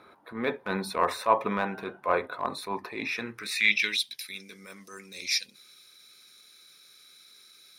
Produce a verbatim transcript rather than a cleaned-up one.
Commitments are supplemented by consultation procedures between the member nations.